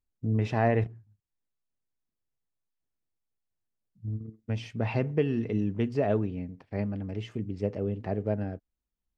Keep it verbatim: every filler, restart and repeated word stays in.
مش عارف. مش بحب ال- البيتزا قوي، يعني انت فاهم، انا ماليش في البيتزات قوي، انت عارف انا